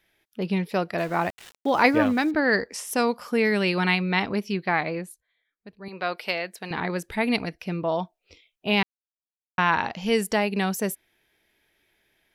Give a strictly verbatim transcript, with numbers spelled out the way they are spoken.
They can feel good about it. Well, I yeah. remember so clearly when I met with you guys with Rainbow Kids when I was pregnant with Kimball, and uh, his diagnosis